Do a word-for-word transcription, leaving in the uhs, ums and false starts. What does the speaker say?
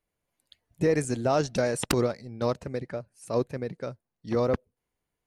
There is a large diaspora in North America, South America, Europe.